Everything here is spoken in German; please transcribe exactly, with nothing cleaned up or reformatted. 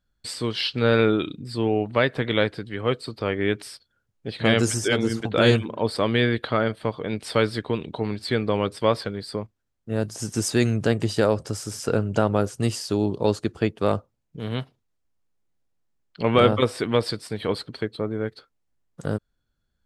so schnell so weitergeleitet wie heutzutage jetzt. Ich kann Ja, ja das mit, ist ja irgendwie das mit Problem. einem aus Amerika einfach in zwei Sekunden kommunizieren. Damals war es ja nicht so. Ja, das ist, deswegen denke ich ja auch, dass es ähm, damals nicht so ausgeprägt war. Mhm. Aber Ja. was, was jetzt nicht ausgeprägt war direkt. Ähm,